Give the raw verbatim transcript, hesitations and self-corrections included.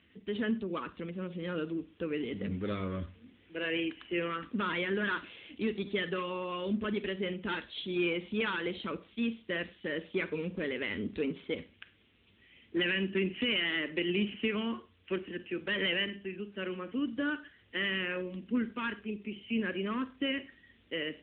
settecentoquattro, mi sono segnata tutto, vedete. Brava. Bravissima. Vai, allora io ti chiedo un po' di presentarci sia le Shout Sisters sia comunque l'evento in sé. L'evento in sé è bellissimo, forse il più bello evento di tutta Roma Sud, è un pool party in piscina di notte, eh,